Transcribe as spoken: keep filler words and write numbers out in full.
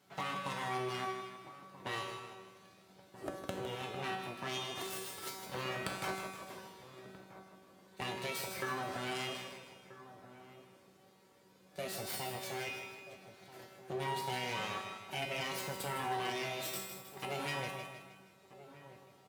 This is hologram. This is symmetry. And there's the uh, A B S control that I used. I didn't have it.